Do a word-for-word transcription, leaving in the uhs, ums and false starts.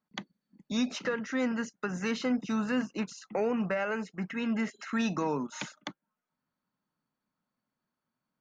Each country in this position chooses its own balance between these three goals.